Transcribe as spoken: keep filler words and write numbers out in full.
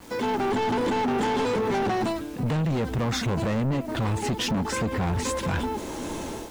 Da li je prošlo vreme klasičnog slikarstva?